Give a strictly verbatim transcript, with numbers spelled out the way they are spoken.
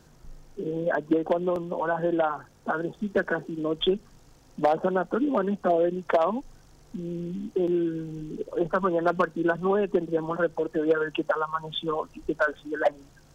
Eh, ayer cuando en horas de la tardecita, casi noche, va al sanatorio, va en estado delicado, y el, esta mañana a partir de las nueve tendríamos reporte, voy a ver qué tal amaneció y qué tal sigue la niña.